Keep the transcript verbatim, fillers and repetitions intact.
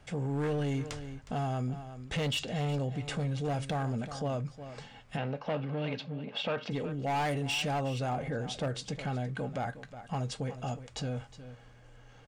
a really um, pinched angle between his left arm and the club. And the club really gets starts to get wide and shallows out here. It starts to kind of go back on its way up to